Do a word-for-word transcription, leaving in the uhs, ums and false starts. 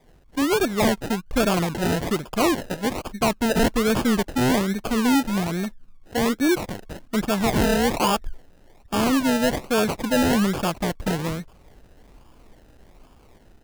He would have liked to put on a dinner suit of clothes first, but the apparition declined to leave him for an instant until her hour was up, and he was forced to deny himself that pleasure.